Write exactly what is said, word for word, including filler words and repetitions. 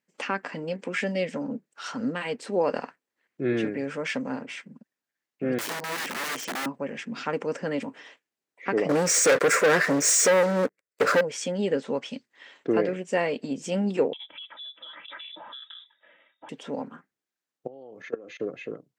它肯定不是那种很卖座的，就比嗯如说什么什么就是嗯，天王什么类型啊，或者什么哈利波特那种，他肯是，定写不出来很新、很有新意的作品，他都对，是在已经有去做嘛。哦，是的，是的，是的。